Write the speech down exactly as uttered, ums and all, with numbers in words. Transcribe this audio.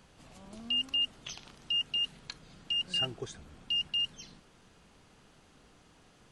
さんこした。